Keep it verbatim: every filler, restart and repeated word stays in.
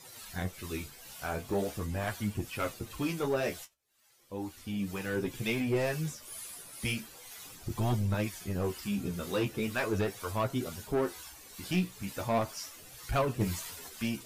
actually. Uh, goal from Matthew Tkachuk between the legs. O T winner. The Canadiens beat the Golden Knights in O T in the late game. That was it for hockey on the court. The Heat beat the Hawks. Pelicans beat